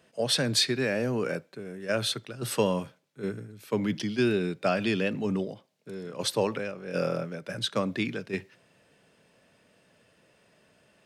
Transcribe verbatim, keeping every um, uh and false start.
Årsagen til det er jo, at øh, jeg er så glad for, øh, for mit lille dejlige land mod nord, øh, og stolt af at være, være dansker og en del af det.